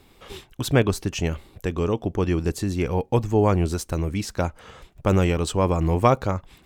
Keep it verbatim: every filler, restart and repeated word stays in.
ósmego stycznia tego roku podjął decyzję o odwołaniu ze stanowiska pana Jarosława Nowaka